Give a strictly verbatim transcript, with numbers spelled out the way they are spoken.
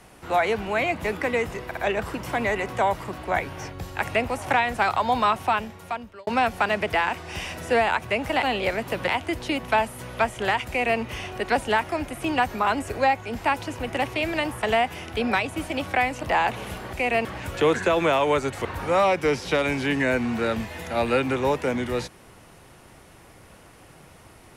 Baie mooi. Ek dink hulle het hulle goed van hulle taak gekwyt. Ek dink ons vrouens hou almal maar van van blomme en van 'n bederf. So ek dink hulle lewe te attitude was was lekker en dit was lekker om te sien dat mans ook in touch is met hulle feminines. Hulle die meisies en die vrouens bederf. En George, tell me, how was it for you? No, it was challenging and um, I learned a lot and it was